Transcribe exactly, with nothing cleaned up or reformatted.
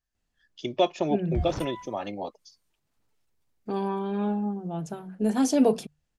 김밥 천국 음. 돈가스는 좀 아닌 것 같았어. 아, 맞아. 근데 사실 뭐